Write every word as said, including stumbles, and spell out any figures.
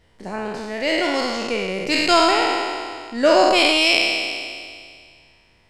नरेंद्र मोदी जी के नेतृत्व में लोगों के